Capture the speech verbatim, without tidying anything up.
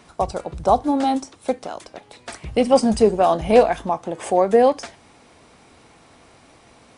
wat er op dat moment verteld werd. Dit was natuurlijk wel een heel erg makkelijk voorbeeld.